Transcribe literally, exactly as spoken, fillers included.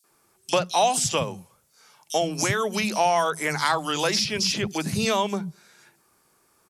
but also on where we are in our relationship with him